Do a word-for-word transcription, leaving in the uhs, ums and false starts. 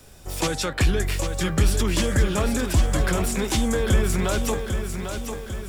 Falscher Klick, wie bist du hier gelandet? Du kannst ne E-Mail lesen, als ob